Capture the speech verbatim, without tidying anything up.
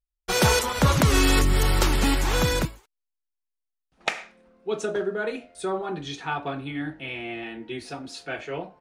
What's up everybody? So I wanted to just hop on here and do something special.